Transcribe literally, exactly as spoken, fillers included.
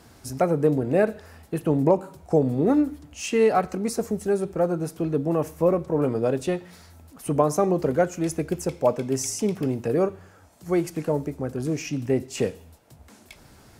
Prezentată de Mâner, este un bloc comun ce ar trebui să funcționeze o perioadă destul de bună, fără probleme, deoarece sub ansamblul trăgaciului este cât se poate de simplu în interior. Voi explica un pic mai târziu și de ce.